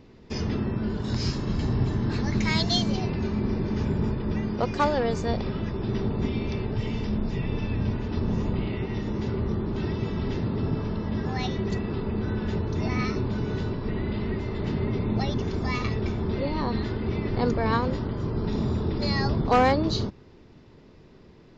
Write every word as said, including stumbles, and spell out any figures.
What kind is it? What color is it? White, black. White, black. Yeah. And brown? No. Orange?